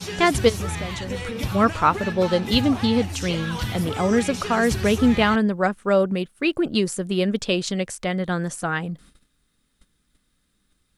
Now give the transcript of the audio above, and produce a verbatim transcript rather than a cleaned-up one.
Chad's business venture proved more profitable than even he had dreamed, and the owners of cars breaking down on the rough road made frequent use of the invitation extended on the sign.